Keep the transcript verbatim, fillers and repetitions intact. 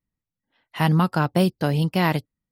Hän makaa peittoihin käärittynyt